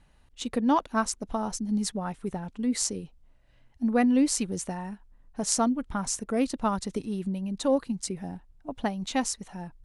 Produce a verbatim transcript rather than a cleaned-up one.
She could not ask the parson and his wife without Lucy, and when Lucy was there, her son would pass the greater part of the evening in talking to her or playing chess with her.